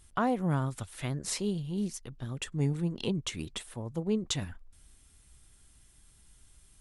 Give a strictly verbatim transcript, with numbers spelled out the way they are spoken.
I rather fancy he's about moving into it for the winter.